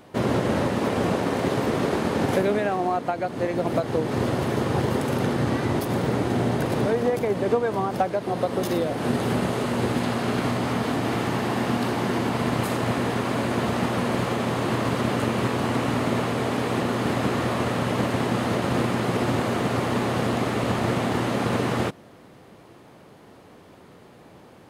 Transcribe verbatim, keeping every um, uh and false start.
Dagami lang ang mga tagat diri nga bato. Oy, kay dagami mga tagat nga bato diya.